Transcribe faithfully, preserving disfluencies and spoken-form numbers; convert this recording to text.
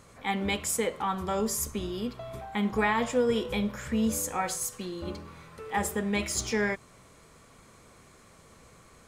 and mix it on low speed and gradually increase our speed as the mixture